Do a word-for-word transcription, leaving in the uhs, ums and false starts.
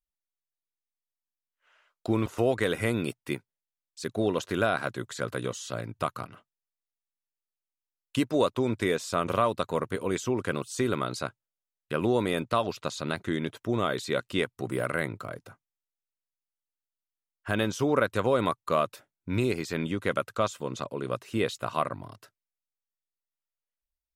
Kun Vogel hengitti, se kuulosti läähätykseltä jossain takana. Kipua tuntiessaan Rautakorpi oli sulkenut silmänsä, ja luomien taustassa näkyi nyt punaisia kieppuvia renkaita. Hänen suuret ja voimakkaat, miehisen jykevät kasvonsa olivat hiestä harmaat.